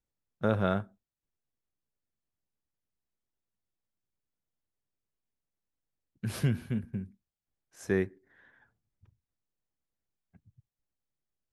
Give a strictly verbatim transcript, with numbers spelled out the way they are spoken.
Aham. Sei.